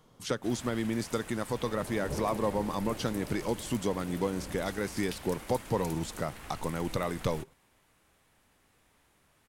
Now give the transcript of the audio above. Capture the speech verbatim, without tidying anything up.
Však úsmevy ministerky na fotografiách s Lavrovom a mlčanie pri odsudzovaní vojenskej agresie skôr podporou Ruska ako neutralitou.